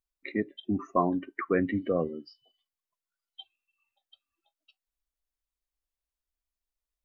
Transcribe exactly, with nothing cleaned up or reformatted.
Kid who found twenty dollars.